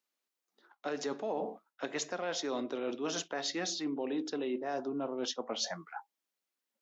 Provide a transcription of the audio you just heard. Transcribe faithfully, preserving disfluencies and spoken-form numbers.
Al Japó, aquesta relació entre les dues espècies simbolitza la idea d'una relació per sempre.